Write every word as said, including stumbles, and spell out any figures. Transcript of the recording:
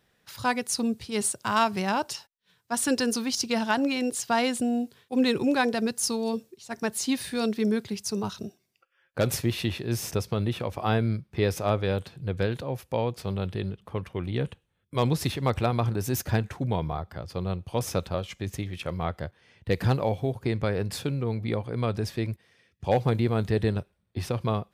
Frage zum P S A-Wert. Was sind denn so wichtige Herangehensweisen, um den Umgang damit so, ich sag mal, zielführend wie möglich zu machen? Ganz wichtig ist, dass man nicht auf einem P S A-Wert eine Welt aufbaut, sondern den kontrolliert. Man muss sich immer klar machen, es ist kein Tumormarker, sondern ein prostataspezifischer Marker. Der kann auch hochgehen bei Entzündungen, wie auch immer. Deswegen braucht man jemanden, der den, ich sag mal,